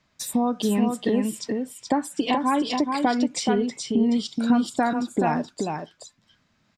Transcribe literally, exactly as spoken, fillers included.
Vorgehens, Vorgehens ist, ist, dass die erreichte, dass die erreichte Qualität, Qualität nicht konstant bleibt. bleibt.